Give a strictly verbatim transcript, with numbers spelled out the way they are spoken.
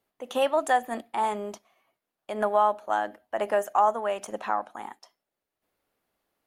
The cable doesn't end in the wall plug, but it goes all the way to the power plant.